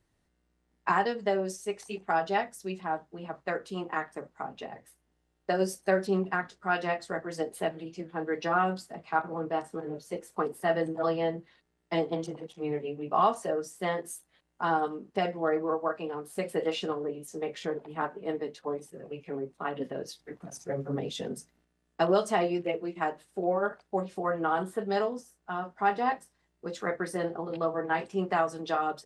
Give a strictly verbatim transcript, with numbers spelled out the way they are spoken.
Out of those sixty projects, we've have, we have thirteen active projects. Those thirteen active projects represent seven thousand two hundred jobs, a capital investment of six point seven million dollars and into the community. We've also, since um, February, we're working on six additional leads to make sure that we have the inventory so that we can reply to those requests for information. I will tell you that we've had four forty-four non-submittals uh, projects, which represent a little over nineteen thousand jobs